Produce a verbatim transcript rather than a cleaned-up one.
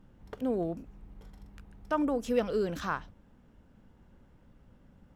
หนูต้องดูคิวอย่างอื่นค่ะ